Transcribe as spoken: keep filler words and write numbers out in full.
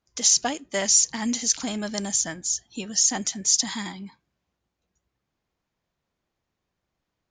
Despite this and his claim of innocence, he was sentenced to hang.